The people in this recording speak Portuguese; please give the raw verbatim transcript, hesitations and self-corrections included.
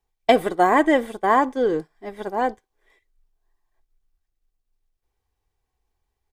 É verdade, é verdade, é verdade.